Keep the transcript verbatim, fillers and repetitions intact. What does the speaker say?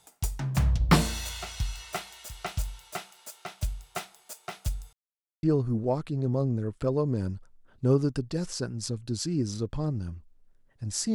Feel who, walking among their fellow men, know that the death sentence of disease is upon them, and seem